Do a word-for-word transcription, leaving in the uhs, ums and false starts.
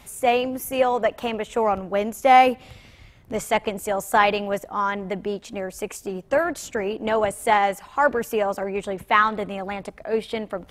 Same seal that came ashore on Wednesday. The second seal sighting was on the beach near sixty-third street. NOAA says harbor seals are usually found in the Atlantic Ocean from